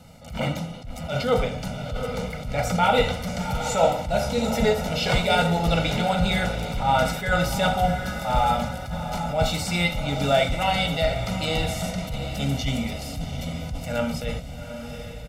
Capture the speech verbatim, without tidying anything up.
and a drill bit. That's about it. So let's get into this. I'm going to show you guys what we're going to be doing here. Uh, it's fairly simple. Um, once you see it, you'll be like, Ryan, that is ingenious. And I'm going to say,